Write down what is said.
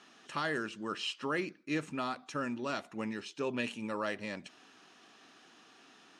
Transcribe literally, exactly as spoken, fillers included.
tires were straight, if not turned left, when you're still making a right hand turn.